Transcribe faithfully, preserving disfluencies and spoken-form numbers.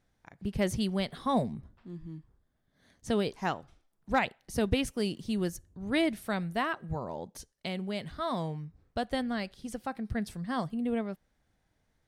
because he went home. Mm-hmm. So it hell. Right. So basically he was rid from that world and went home, but then like he's a fucking prince from hell. He can do whatever